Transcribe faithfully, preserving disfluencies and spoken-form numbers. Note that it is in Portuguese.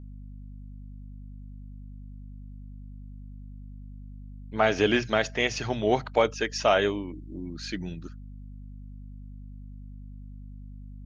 Mas eles, mas tem esse rumor que pode ser que saia o, o segundo.